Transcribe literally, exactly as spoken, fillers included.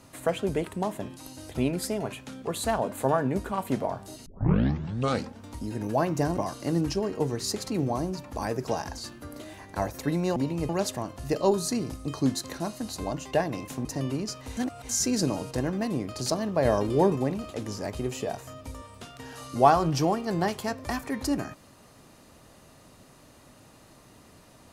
freshly baked muffin, panini sandwich, or salad from our new coffee bar. Night. You can wind down bar and enjoy over sixty wines by the glass. Our three-meal meeting restaurant, the O Z, includes conference lunch dining from attendees and a seasonal dinner menu designed by our award-winning executive chef. While enjoying a nightcap after dinner,